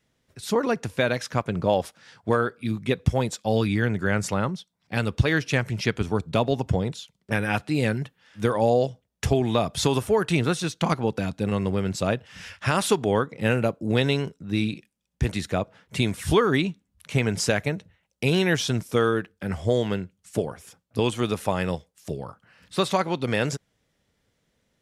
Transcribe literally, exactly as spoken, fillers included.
It's sort of like the FedEx Cup in golf, where you get points all year in the Grand Slams, and the Players' Championship is worth double the points, and at the end, they're all totaled up. So the four teams, let's just talk about that then on the women's side. Hasselborg ended up winning the Pinty's Cup. Team Fleury came in second, Einarson third, and Holman fourth. Those were the final four. So let's talk about the men's.